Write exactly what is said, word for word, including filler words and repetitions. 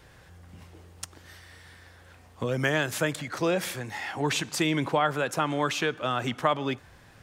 Well, amen. Thank you, Cliff and worship team and choir for that time of worship. Uh, he probably